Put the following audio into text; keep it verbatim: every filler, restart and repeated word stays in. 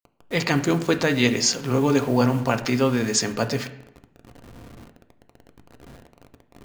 El campeón fue Talleres, luego de jugar un partido de desempate.